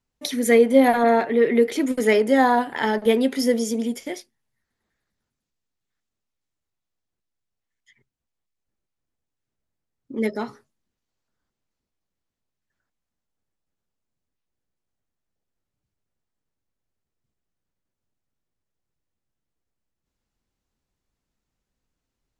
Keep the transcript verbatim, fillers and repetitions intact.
qui vous a aidé à... Le, le clip vous a aidé à, à gagner plus de visibilité? D'accord.